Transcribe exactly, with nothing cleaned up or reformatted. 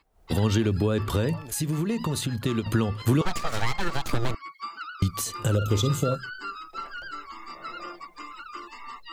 Ranger le bois est prêt. Si vous voulez consulter le plan, vous le retrouverez dans votre mail. À la prochaine fois.